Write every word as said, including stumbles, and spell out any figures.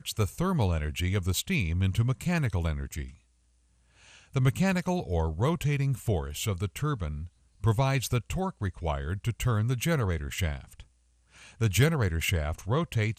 the thermal energy of the steam into mechanical energy. The mechanical or rotating force of the turbine provides the torque required to turn the generator shaft. The generator shaft rotates